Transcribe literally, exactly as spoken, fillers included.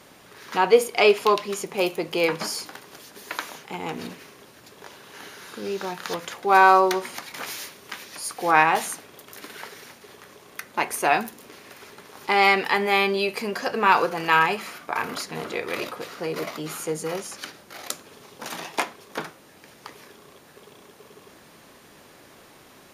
Now this A four piece of paper gives um, three by four, twelve squares, like so. Um, and then you can cut them out with a knife, but I'm just going to do it really quickly with these scissors.